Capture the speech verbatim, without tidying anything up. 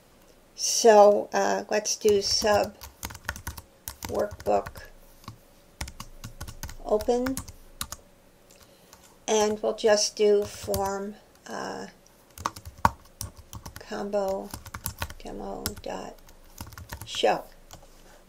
So uh, let's do sub workbook open, and we'll just do form uh, combo demo dot show.